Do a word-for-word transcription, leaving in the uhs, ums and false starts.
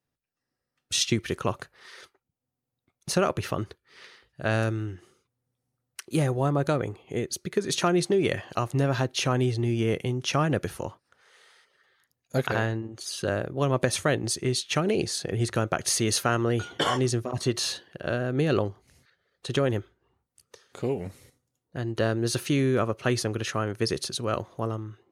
stupid o'clock. So that'll be fun. Um, yeah, why am I going? It's because it's Chinese New Year. I've never had Chinese New Year in China before. Okay. And uh, one of my best friends is Chinese, and he's going back to see his family, and he's invited uh, me along to join him. Cool. And um, there's a few other places I'm going to try and visit as well while I'm